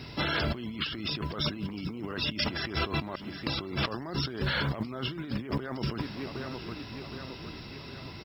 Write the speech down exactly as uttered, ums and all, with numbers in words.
появившиеся в последние дни в российских средствах массовой информации, обнажили две прямо, две прямо, две прямо